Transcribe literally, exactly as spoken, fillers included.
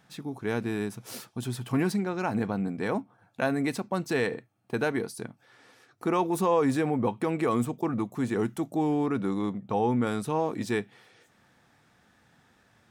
시고 그래야 돼서 어, 저 전혀 생각을 안 해봤는데요? 라는 게 첫 번째 대답이었어요. 그러고서 이제 뭐 몇 경기 연속골을 넣고 이제 열두 골을 넣으면서 이제